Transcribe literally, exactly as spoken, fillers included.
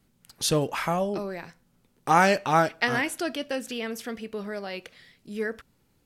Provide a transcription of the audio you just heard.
So how... Oh, yeah. I... I and I, I still get those D Ms from people who are like, you're